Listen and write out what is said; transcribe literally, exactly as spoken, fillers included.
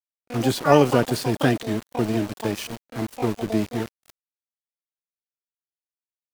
I'm just all of that to say thank you for the invitation. I'm thrilled to be here.